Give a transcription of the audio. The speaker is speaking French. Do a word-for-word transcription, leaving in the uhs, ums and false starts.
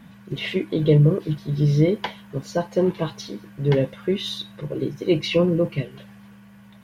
Il fut également utilisé dans certaines parties de la Prusse pour les élections locales.